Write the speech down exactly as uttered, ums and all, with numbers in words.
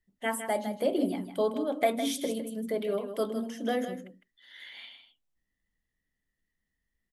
Pra cidade inteirinha. Todo, até distrito do interior, todo mundo estuda junto.